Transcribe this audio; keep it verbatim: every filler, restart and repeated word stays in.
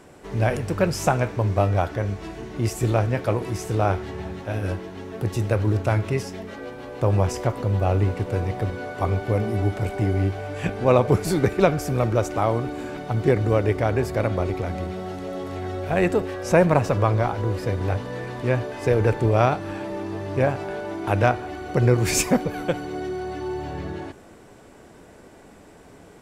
Nah, itu kan sangat membanggakan. Istilahnya kalau istilah uh, pecinta bulu tangkis, Thomas Cup kembali katanya ke pangkuan Ibu Pertiwi. Walaupun sudah hilang sembilan belas tahun, hampir dua dekade, sekarang balik lagi. Nah, itu saya merasa bangga. Aduh, saya bilang, ya saya udah tua, ya ada penerusnya.